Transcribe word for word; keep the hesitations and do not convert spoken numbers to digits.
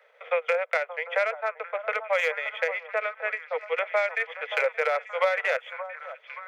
صلح قزوین کرد حد فاصل پایانه شهید کلانتری تا پل فردیس به صورت رفت و برگشت.